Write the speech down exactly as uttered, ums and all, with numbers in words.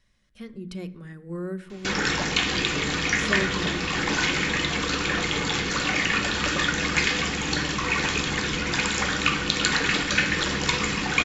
Can't you take my word for it? So